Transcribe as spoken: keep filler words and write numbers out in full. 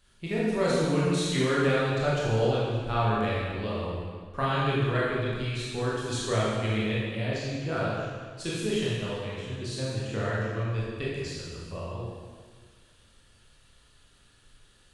He then thrust a wooden skewer down the touch hole into the powder bag below, primed and directed the piece towards the scrub, giving it, as he judged, sufficient elevation to send the charge among the thickest of the foe.